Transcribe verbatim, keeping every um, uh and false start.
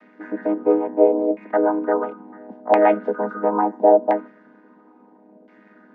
You can say your days along the way. I like to consider myself as